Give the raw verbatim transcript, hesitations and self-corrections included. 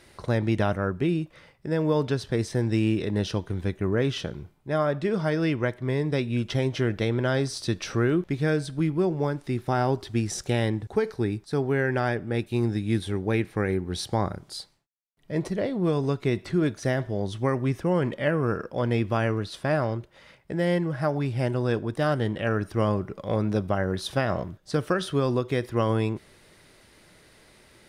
clamby dot R B, and then we'll just paste in the initial configuration. Now I do highly recommend that you change your daemonize to true, because we will want the file to be scanned quickly so we're not making the user wait for a response. And today we'll look at two examples where we throw an error on a virus found, and then how we handle it without an error thrown on the virus found. So first we'll look at throwing